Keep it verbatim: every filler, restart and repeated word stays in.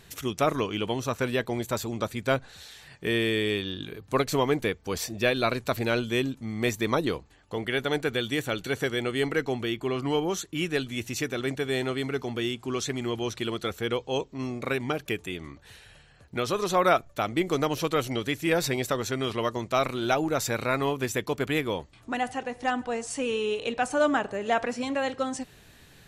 disfrutarlo, y lo vamos a hacer ya con esta segunda cita eh, próximamente, pues ya en la recta final del mes de mayo, concretamente del diez al trece de noviembre con vehículos nuevos y del diecisiete al veinte de noviembre con vehículos seminuevos, kilómetro cero o remarketing. Nosotros ahora también contamos otras noticias. En esta ocasión nos lo va a contar Laura Serrano desde Cope Priego. Buenas tardes, Fran. Pues sí, el pasado martes la presidenta del Consejo